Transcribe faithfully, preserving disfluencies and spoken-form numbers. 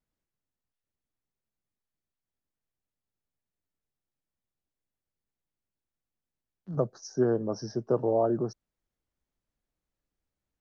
No, pues, eh, no sé si se te roba algo.